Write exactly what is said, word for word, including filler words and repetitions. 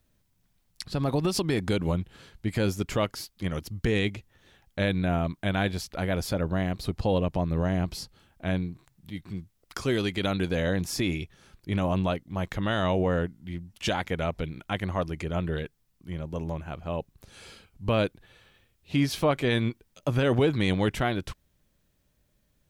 So I'm like, well, this will be a good one because the truck's, you know, it's big, and um, and I just I got a set of ramps. We pull it up on the ramps, and you can clearly get under there and see. You know, unlike my Camaro where you jack it up and I can hardly get under it. You know, let alone have help. But he's fucking there with me, and we're trying to. T-